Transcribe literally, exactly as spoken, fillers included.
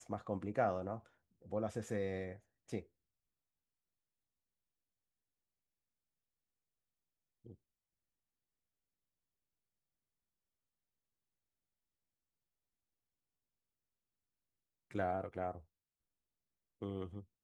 más complicado, ¿no? Vos lo haces, eh, sí. Claro, claro. Ujú.